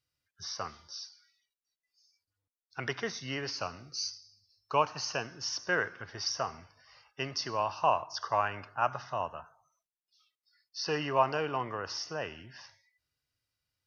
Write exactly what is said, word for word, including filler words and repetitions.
as sons. And because you are sons, God has sent the Spirit of his Son into our hearts, crying, Abba, Father. So you are no longer a slave,